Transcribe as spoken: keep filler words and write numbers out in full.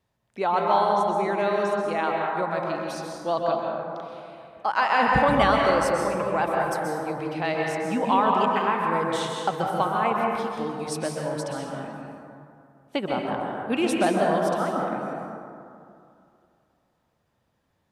The oddballs, the weirdos, yeah, you're my peeps. Welcome. I, I point out this point of reference for you because you are the average of the five people you spend the most time with. Think about that. Who do you spend the most time with?